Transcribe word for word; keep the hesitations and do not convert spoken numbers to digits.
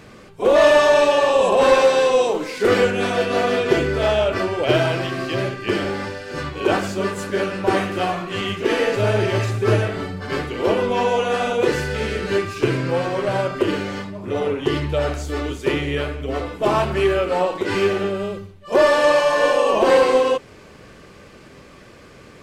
Oh, schöne Lolita, du herrliche Dirn, lass uns gemeinsam die Gläser jetzt klären, mit Rum oder Whisky, mit Gin oder Bier, Lolita zu sehen, drum waren wir doch hier.